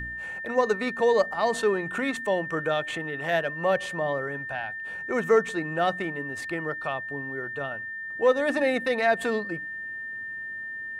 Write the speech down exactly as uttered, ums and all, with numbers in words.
And while the V-Cola also increased foam production, it had a much smaller impact. There was virtually nothing in the skimmer cup when we were done. Well, there isn't anything absolutely